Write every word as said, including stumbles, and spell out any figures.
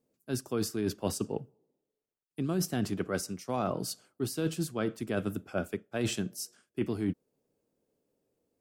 as closely as possible. In most antidepressant trials, researchers wait to gather the perfect patients, people who